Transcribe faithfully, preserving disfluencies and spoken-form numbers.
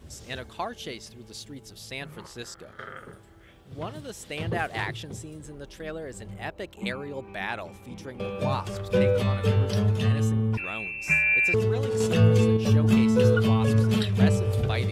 in a car chase through the streets of San Francisco. One of the standout action scenes in the trailer is an epic aerial battle featuring the Wasps taking on a group of menacing drones. It's a thrilling sequence that showcases the Wasps' impressive fighting